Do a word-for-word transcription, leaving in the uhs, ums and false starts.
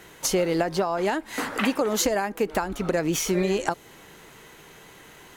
La gioia di conoscere anche tanti bravissimi